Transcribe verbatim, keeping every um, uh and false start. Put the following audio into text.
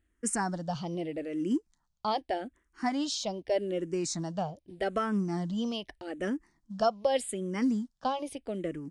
ಸಾವಿರದ ಹನ್ನೆರಡರಲ್ಲಿ ಆತ ಹರೀಶ್ ಶಂಕರ್ ನಿರ್ದೇಶನದ ದಬಾಂಗ್‌ನ ರೀಮೇಕ್ ಆದ ಗಬ್ಬರ್ ಸಿಂಗ್‌ನಲ್ಲಿ ಕಾಣಿಸಿಕೊಂಡರು.